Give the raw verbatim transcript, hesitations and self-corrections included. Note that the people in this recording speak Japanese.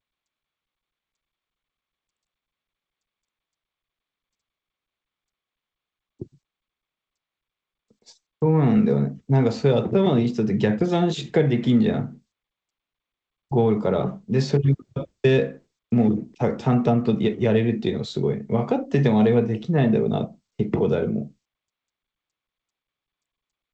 そうなんだよね。なんかそういう頭のいい人って逆算しっかりできんじゃん。ゴールから。で、それをやって、もうた淡々とや、やれるっていうのがすごい。分かっててもあれはできないんだろうな。結構誰も。